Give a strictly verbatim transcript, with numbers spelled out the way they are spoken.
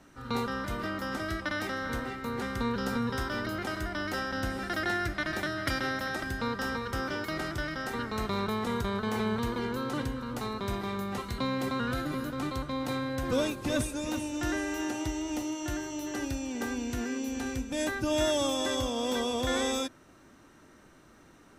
Toy kestim beton